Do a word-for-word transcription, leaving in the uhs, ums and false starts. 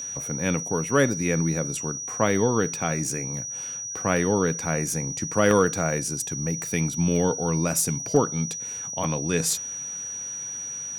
And of course, right at the end, we have this word prioritizing. Prioritizing. To prioritize is to make things more or less important on a list.